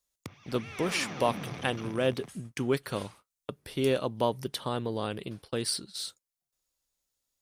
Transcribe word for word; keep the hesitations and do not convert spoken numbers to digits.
The bushbuck and red duiker appear above the timerline in places.